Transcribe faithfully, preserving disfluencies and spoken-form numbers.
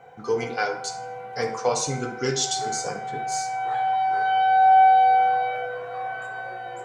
going out and crossing the bridge to the Sanctus.